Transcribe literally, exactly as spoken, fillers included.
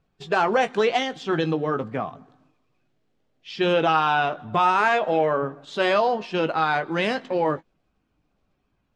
It's directly answered in the Word of God. Should I buy or sell? Should I rent or